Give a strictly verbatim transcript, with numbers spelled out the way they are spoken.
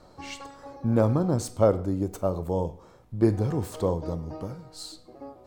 نه من از پرده تقوا به در افتادم و بس.